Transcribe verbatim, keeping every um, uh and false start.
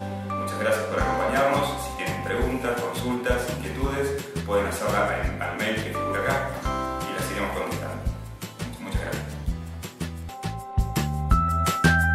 Muchas gracias por acompañarnos. Si tienen preguntas, consultas, inquietudes, pueden hacerla al mail que figura acá y las iremos contestando.